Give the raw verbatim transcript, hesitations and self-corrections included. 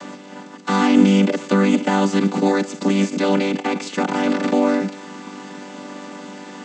I need three thousand quartz, please donate extra, I'm poor.